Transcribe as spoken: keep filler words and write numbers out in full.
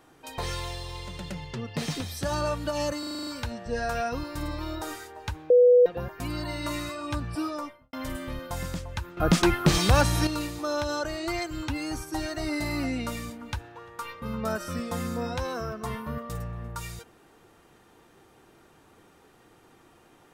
Ku titip salam dari jauh, ada ini untuk hatiku masih merinding di sini, masih menunggu.